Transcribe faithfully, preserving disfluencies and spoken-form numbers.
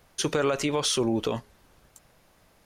superlativo assoluto.